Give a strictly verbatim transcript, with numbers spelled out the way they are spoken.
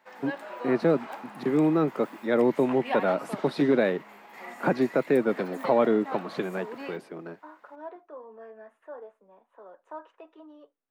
えじゃあ自分もなんかやろうと思ったら少しぐらいかじった程度でも変わるかもしれないってことですよね。あ、変わると思います。そうですね。そう、長期的に